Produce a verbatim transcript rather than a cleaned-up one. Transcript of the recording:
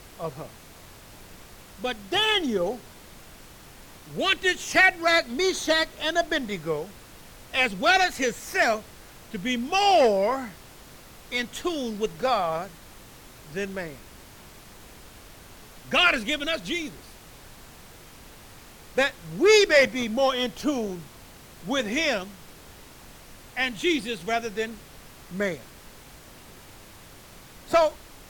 of her. But Daniel wanted Shadrach, Meshach, and Abednego, as well as himself, to be more in tune with God than man. God has given us Jesus, that we may be more in tune with him and Jesus rather than man. So